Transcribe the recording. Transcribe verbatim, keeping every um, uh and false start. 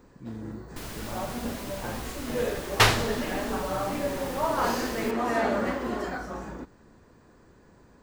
Y